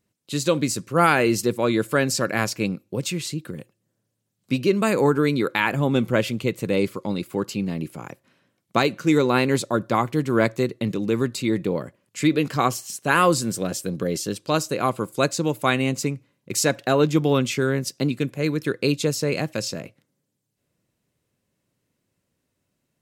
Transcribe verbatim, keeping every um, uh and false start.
Just don't be surprised if all your friends start asking, what's your secret? Begin by ordering your at-home impression kit today for only fourteen ninety-five dollars. Byte Clear aligners are doctor-directed and delivered to your door. Treatment costs thousands less than braces, plus they offer flexible financing, accept eligible insurance, and you can pay with your H S A F S A.